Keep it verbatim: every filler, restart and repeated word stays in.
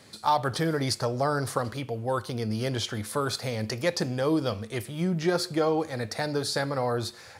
opportunities to learn from people working in the industry firsthand, to get to know them. If you just go and attend those seminars